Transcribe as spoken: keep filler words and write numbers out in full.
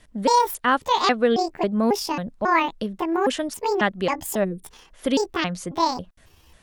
This after every liquid motion or if the motions may not be observed three times a day.